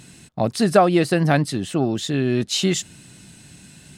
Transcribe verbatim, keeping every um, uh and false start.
哦，制造业生产指数是七十。